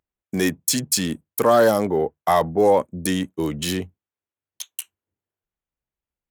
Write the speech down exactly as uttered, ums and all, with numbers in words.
n'etiti triangle abụọ dị ojii.